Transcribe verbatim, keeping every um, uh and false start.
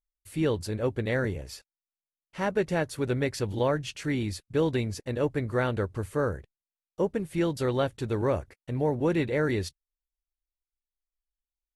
fields and open areas. Habitats with a mix of large trees, buildings, and open ground are preferred. Open fields are left to the rook, and more wooded areas